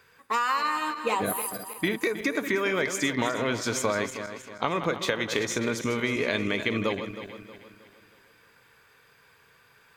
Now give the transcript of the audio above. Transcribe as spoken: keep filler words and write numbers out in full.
Ah, yes. Yeah. You get, get the feeling like Steve Martin was just like, I'm going to put Chevy Chase in this movie and make him the